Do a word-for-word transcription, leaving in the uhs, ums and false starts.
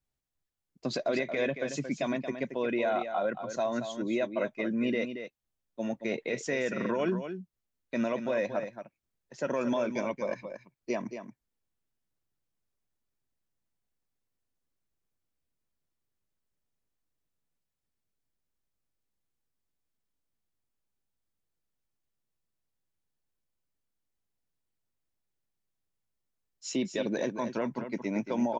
Entonces habría que ver específicamente qué podría haber pasado en su vida para que él mire como que ese rol que no lo puede dejar. Ese role model que no lo puede dejar. Dígame, dígame. Sí, pierde el control porque tienen como